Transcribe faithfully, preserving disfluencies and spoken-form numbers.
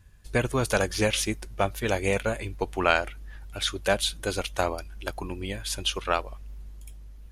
Les pèrdues de l'exèrcit van fer la guerra impopular, els soldats desertaven, l'economia s'ensorrava.